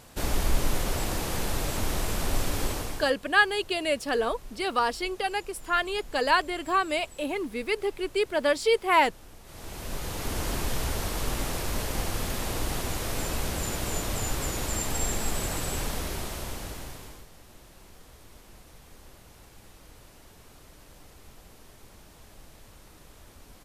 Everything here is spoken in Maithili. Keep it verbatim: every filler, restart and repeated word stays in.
कल्पना नहि केने छलहुँ जे वाशिंगटनक स्थानीय कला दीर्घामे एहन विविध कृति प्रदर्शित हैत।